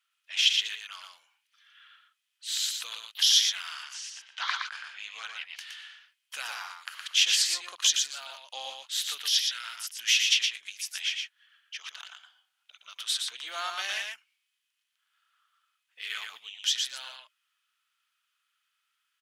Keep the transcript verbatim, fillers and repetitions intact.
Ještě jednou. sto třináct. Tak, výborně. Tak, Česílko přiznal o sto třináct dušiček víc než Čochtan. Tak na to se podíváme. Jo, Hodík přiznal